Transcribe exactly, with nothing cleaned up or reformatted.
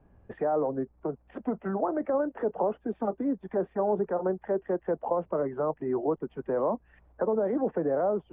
On est un petit peu plus loin, mais quand même très proche. C'est santé, éducation, c'est quand même très, très, très proche, par exemple, les routes, et cetera. Quand on arrive au fédéral,